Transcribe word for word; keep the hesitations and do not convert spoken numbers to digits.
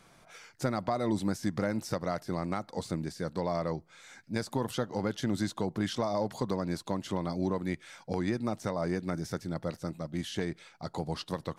Cena barelu zmesi Brent sa vrátila nad osemdesiat dolárov. Neskôr však o väčšinu ziskov prišla a obchodovanie skončilo na úrovni o jeden celá jedna percenta vyššej ako vo štvrtok